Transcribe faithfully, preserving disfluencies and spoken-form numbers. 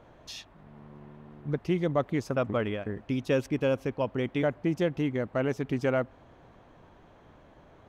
ठीक है, बाकी सब बढ़िया। टीचर्स की तरफ से कोऑपरेटिव? टीचर ठीक है, पहले से टीचर आप